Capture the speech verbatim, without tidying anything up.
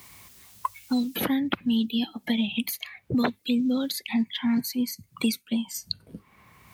Homefront Media operates both billboards and transit displays.